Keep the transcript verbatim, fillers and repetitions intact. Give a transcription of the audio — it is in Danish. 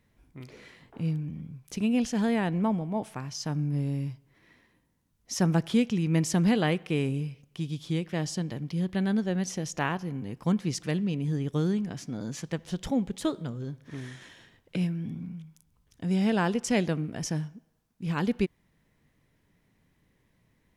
Mm. Øhm, til gengæld så havde jeg en mormor og morfar, som, øh, som var kirkelige, men som heller ikke øh, gik i kirke hver søndag. Men de havde blandt andet været med til at starte en øh, grundtvigsk valgmenighed i Rødding og sådan noget, så, der, så troen betød noget. Mm. Øhm, og vi har heller aldrig talt om, altså, vi har aldrig bedt